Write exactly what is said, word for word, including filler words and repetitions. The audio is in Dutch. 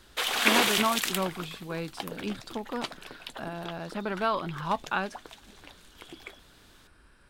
Ze hebben nooit Roe versus Wade uh, ingetrokken. Uh, ze hebben er wel een hap uit